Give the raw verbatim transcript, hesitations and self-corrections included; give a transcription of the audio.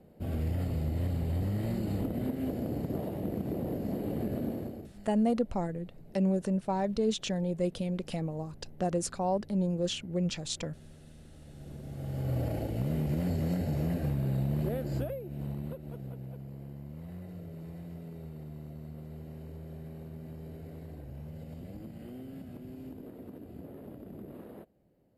Then they departed, and within five days' journey they came to Camelot, that is called in English Winchester. Can't see.